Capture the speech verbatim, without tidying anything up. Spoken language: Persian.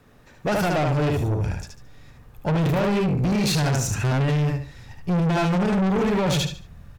و خبرهای خوبت. امیدواریم بیش از همه این برنامه مروری باشه